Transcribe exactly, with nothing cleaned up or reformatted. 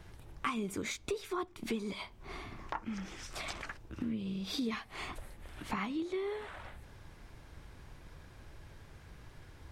Also, Stichwort Wille. Hier, Weile.